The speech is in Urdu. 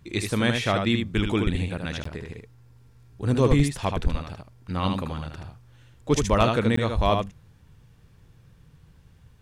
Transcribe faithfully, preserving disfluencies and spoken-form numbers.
اس سمے شادی بالکل بھی نہیں کرنا چاہتے تھے. انہیں تو ابھی استھاپت ہونا تھا, نام کمانا تھا, کچھ بڑا کرنے کا خواب